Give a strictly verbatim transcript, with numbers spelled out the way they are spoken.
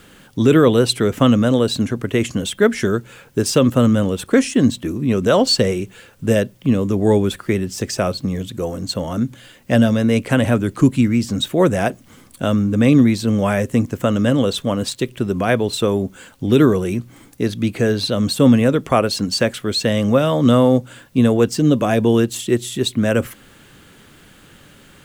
literalist or a fundamentalist interpretation of Scripture that some fundamentalist Christians do. You know, they'll say that, you know, the world was created six thousand years ago and so on. And, um, and they kind of have their kooky reasons for that. Um, the main reason why I think the fundamentalists want to stick to the Bible so literally is because um, so many other Protestant sects were saying, well, no, you know, what's in the Bible, it's it's just metaphor.